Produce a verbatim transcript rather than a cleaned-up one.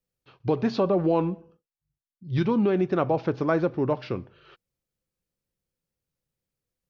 But this other one, you don't know anything about fertilizer production.